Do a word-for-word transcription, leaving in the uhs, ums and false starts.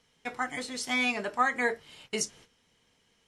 Your partners are saying, and the partner is